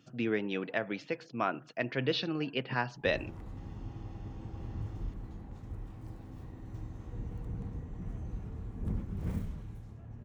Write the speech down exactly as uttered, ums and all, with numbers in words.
be renewed every six months, and traditionally it has been.